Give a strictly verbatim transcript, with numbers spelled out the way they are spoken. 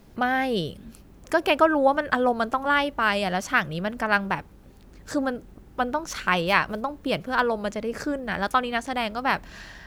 ไม่ก็แกก็รู้ว่ามันอารมณ์มันต้องไล่ไปอ่ะแล้วฉากนี้มันกำลังแบบคือมันมันต้องใช้อ่ะมันต้องเปลี่ยนเพื่ออารมณ์มันจะได้ขึ้นนะแล้วตอนนี้นักแสดงก็แบบ